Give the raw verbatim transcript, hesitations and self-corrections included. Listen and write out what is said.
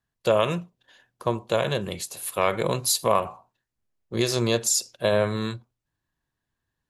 Dann kommt deine nächste Frage und zwar, wir sind jetzt ähm,